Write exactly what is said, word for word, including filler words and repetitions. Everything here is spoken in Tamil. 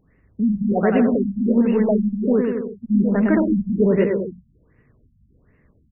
சங்கடம்